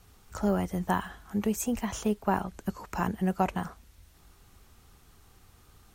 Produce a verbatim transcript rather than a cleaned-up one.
clywed yn dda, ond wyt ti'n gallu gweld y cwpan yn y gornel?